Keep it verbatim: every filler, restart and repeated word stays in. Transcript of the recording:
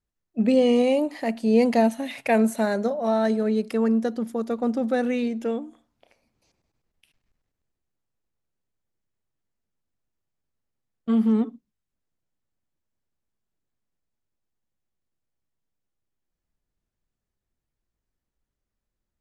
Bien, aquí en casa descansando. Ay, oye, qué bonita tu foto con tu perrito. Ujú.